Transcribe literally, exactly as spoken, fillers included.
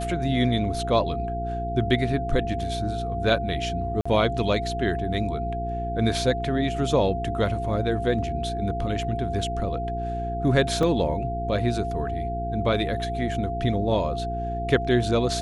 After the union with Scotland, the bigoted prejudices of that nation revived the like spirit in England, and the sectaries resolved to gratify their vengeance in the punishment of this prelate, who had so long, by his authority, and by the execution of penal laws, kept their zealous